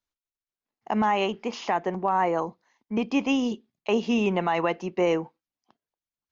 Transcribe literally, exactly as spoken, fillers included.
Y mae ei dillad yn wael, nid iddi ei hun y mae wedi byw.